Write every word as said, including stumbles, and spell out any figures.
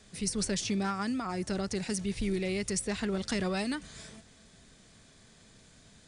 في سوسة اجتماعا مع إطارات الحزب في ولايات الساحل والقيروان